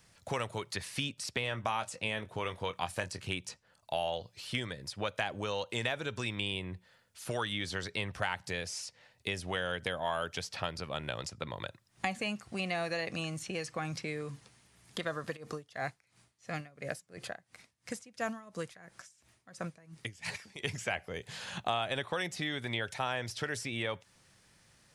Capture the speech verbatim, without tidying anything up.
quote unquote, defeat spam bots and quote unquote, authenticate all humans. What that will inevitably mean for users in practice is where there are just tons of unknowns at the moment. I think we know that it means he is going to give everybody a blue check, so nobody has a blue check. Because deep down, we're all blue checks or something. Exactly, exactly. Uh, and according to the New York Times, Twitter C E O